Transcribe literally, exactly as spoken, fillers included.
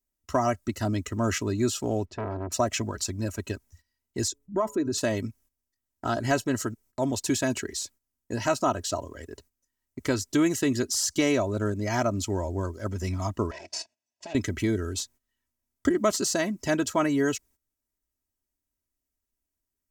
product becoming commercially useful to an inflection where it's significant is roughly the same. Uh, it has been for almost two centuries. It has not accelerated because doing things at scale that are in the atoms world where everything operates, in computers, pretty much the same, ten to twenty years.